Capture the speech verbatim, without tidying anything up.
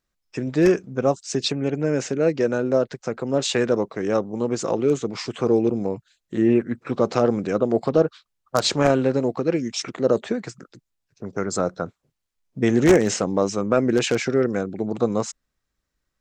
Şimdi draft seçimlerinde mesela genelde artık takımlar şeye de bakıyor. Ya bunu biz alıyoruz da bu şutör olur mu? İyi üçlük atar mı diye. Adam o kadar kaçma yerlerden o kadar iyi üçlükler atıyor ki şutörü zaten. Deliriyor insan bazen. Ben bile şaşırıyorum yani. Bunu burada nasıl?